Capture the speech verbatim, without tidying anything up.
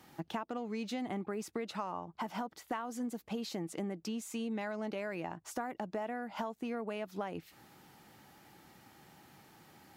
Capital Region and Bracebridge Hall have helped thousands of patients in the D C, Maryland area start a better, healthier way of life.